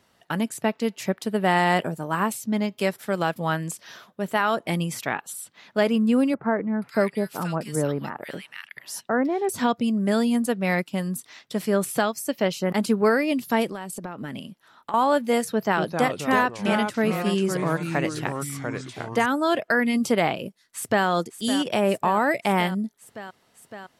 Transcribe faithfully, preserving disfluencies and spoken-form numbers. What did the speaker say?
unexpected trip to the vet or the last minute gift for loved ones without any stress, letting you and your partner focus on what really matters. Earnin is helping millions of Americans to feel self-sufficient and to worry and fight less about money. All of this without, without debt trap, trap mandatory, mandatory fees, fees or credit checks. Credit checks. Download Earnin today, spelled E A R N. Spell, spell.